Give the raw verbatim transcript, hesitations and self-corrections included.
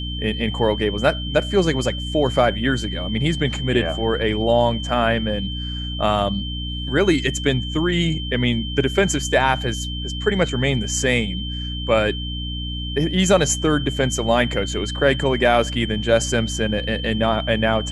in, in Coral Gables. That that feels like it was like four or five years ago. I mean, he's been committed yeah. for a long time, and um, really, it's been three. I mean, the defensive staff has has pretty much remained the same, but he's on his third defensive line coach. So it was Craig Kuligowski, then Jess Simpson, and, and now and now